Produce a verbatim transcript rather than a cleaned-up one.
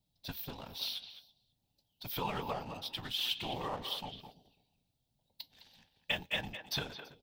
to fill us, to fill our lungs, to restore our soul, and, and to